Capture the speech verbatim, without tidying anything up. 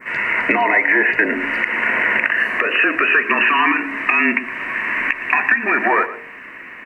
Non-existent. But Super Signal, Simon, and I think we've worked